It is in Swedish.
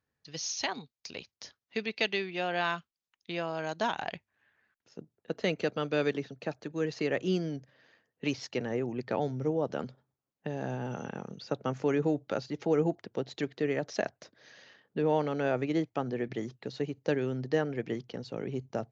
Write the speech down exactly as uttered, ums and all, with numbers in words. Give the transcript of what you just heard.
väsentligt. Hur brukar du göra, göra där? Så jag tänker att man behöver liksom kategorisera in riskerna i olika områden. Eh, så att man får ihop, alltså får ihop det på ett strukturerat sätt. Du har någon övergripande rubrik och så hittar du under den rubriken så har du hittat